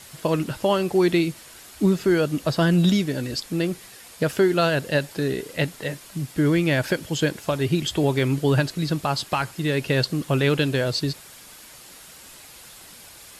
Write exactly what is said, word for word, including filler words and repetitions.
får, får en god idé, udfører den, og så er han lige ved næsten, ikke? Jeg føler, at, at, at, at Bøving er fem procent fra det helt store gennembrud. Han skal ligesom bare sparke de der i kassen og lave den der assist.